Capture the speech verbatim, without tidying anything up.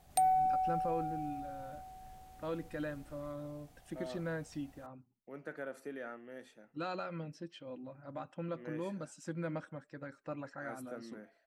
الافلام في اول ال... في اول الكلام، فما تفتكرش ان اه. انا نسيت يا عم. وانت كرفت لي يا عم، ماشي. لا لا، ما نسيتش والله، ابعتهم لك كلهم، ماشي. بس سيبنا مخمخ كده اختار لك حاجه على ذوق. هستناك.